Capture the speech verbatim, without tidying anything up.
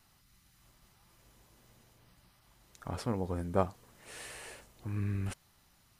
아, 손을 먹어야 된다. 음,